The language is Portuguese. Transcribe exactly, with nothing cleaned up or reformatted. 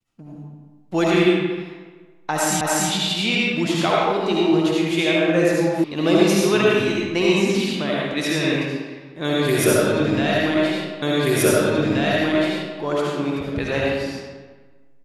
pôde assistir, buscar o conteúdo antes de chegar no Brasil, e numa emissora que nem existe mais, impressionante. É uma oportunidade, mas, é uma oportunidade, mas gosto muito, apesar disso.